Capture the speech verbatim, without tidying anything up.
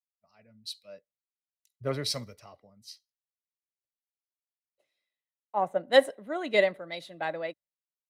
items, but those are some of the top ones. Awesome. That's really good information, by the way.